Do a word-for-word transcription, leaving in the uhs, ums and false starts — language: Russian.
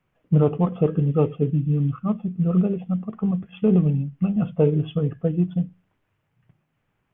Миротворцы Организации Объединенных Наций подвергались нападкам и преследованию, но не оставили своих позиций.